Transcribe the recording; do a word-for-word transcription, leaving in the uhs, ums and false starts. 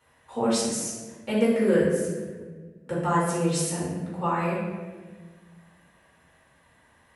Horses in the goods, the Bazir son inquired.